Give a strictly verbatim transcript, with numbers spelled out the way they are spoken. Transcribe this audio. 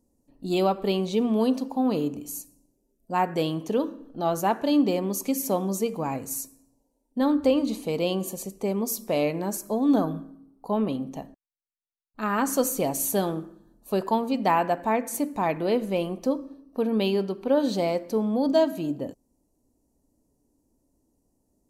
e eu aprendi muito com eles. Lá dentro, nós aprendemos que somos iguais. Não tem diferença se temos pernas ou não, comenta. A associação foi convidada a participar do evento por meio do projeto Muda Vida.